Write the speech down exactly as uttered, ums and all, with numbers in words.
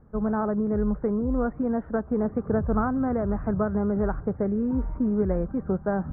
يوم العالمي للمسنين، وفي نشرتنا فكرة عن ملامح البرنامج الاحتفالي في ولاية سوسة.